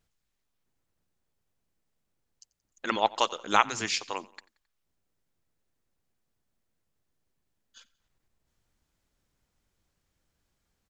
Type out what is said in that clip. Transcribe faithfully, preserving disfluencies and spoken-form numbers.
المعقده اللي عامله زي الشطرنج.